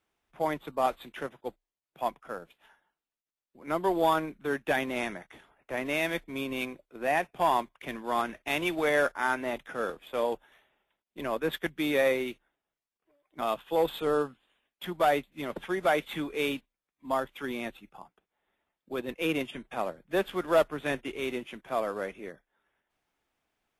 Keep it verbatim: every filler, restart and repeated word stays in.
points about centrifugal pump curves. Number one, they're dynamic. Dynamic meaning that pump can run anywhere on that curve. So, you know, this could be a uh, Flowserve two by, you know, three by two eight Mark three ANSI pump with an eight inch impeller. This would represent the eight inch impeller right here.